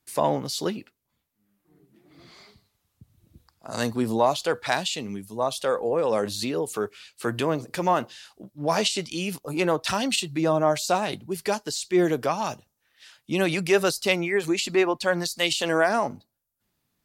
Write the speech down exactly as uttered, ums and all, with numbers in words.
fallen asleep. I think we've lost our passion. We've lost our oil, our zeal for, for doing. Come on. Why should evil, you know, time should be on our side. We've got the Spirit of God. You know, you give us ten years, we should be able to turn this nation around.